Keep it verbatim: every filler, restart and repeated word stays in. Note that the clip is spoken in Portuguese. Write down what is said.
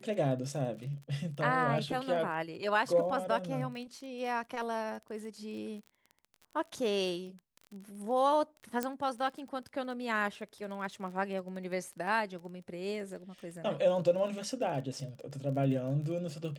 pegado, sabe? Então eu Ah, acho então que não vale. Eu acho que o agora pós-doc é não. realmente é aquela coisa de, ok, vou fazer um pós-doc enquanto que eu não me acho aqui, eu não acho uma vaga em alguma universidade, alguma empresa, alguma coisa, Não, né? eu não tô numa universidade, assim, eu tô trabalhando no setor